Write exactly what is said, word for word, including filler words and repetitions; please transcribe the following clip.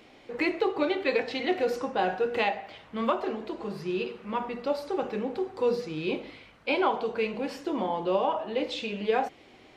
Trucchetto con il piegaciglia che ho scoperto è che non va tenuto così, ma piuttosto va tenuto così, e noto che in questo modo le ciglia